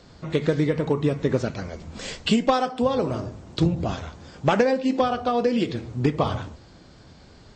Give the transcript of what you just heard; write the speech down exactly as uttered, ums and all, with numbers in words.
එක දිගට කොටියත් එක සටන් අද. කී පාරක් තුවාල වුණාද? තුන් පාරක්. බඩවැල් කී පාරක් ආවද එළියට? දෙපාරක්.